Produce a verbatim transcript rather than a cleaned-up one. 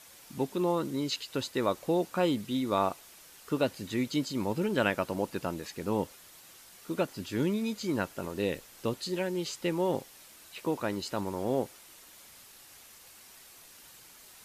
僕の認識としては公開日はくがつじゅういちにちに戻るんじゃないかと思ってたんですけど、くがつじゅうににちになったので、どちらにしても非公開にしたものを